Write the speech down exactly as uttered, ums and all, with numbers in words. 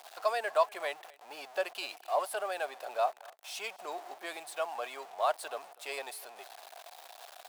రకమైన డాక్యుమెంట్ మీ ఇద్దరికీ అవసరమైన విధంగా షీట్ను ఉపయోగించడం మరియు మార్చడం చేయనిస్తుంది.